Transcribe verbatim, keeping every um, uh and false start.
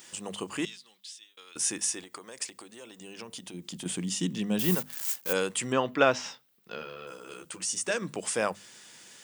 une entreprise, donc c'est, euh, c'est, c'est les COMEX, les CODIR, les dirigeants qui te, qui te sollicitent, j'imagine. Euh, tu mets en place euh, tout le système pour faire